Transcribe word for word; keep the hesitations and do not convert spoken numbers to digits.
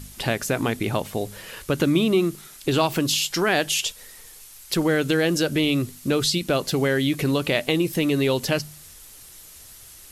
text, that might be helpful. But the meaning is often stretched to where there ends up being no seatbelt, to where you can look at anything in the Old Testament